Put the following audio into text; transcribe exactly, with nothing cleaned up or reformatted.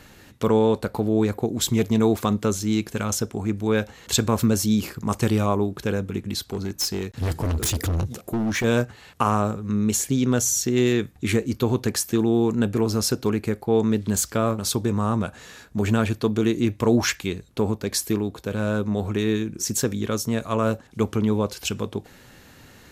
pro takovou jako usměrněnou fantazii, která se pohybuje třeba v mezích materiálů, které byly k dispozici. Jako například kůže. A myslíme si, že i toho textilu nebylo zase tolik, jako my dneska na sobě máme. Možná, že to byly i proužky toho textilu, které mohly sice výrazně, ale doplňovat třeba tu